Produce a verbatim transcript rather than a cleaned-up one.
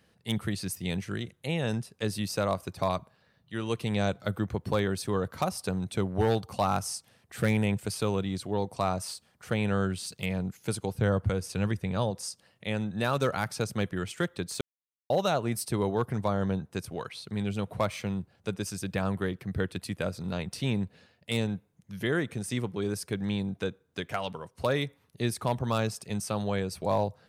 increases the injury. And as you said off the top, you're looking at a group of players who are accustomed to world-class training facilities, world-class trainers and physical therapists and everything else. And now their access might be restricted. So all that leads to a work environment that's worse. I mean, there's no question that this is a downgrade compared to two thousand nineteen. And very conceivably, this could mean that the caliber of play is compromised in some way as well.